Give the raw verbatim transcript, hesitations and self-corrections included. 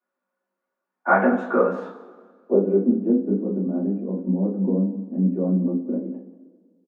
Adam's Curse was written just before the marriage of Mort Gonne and John McBride.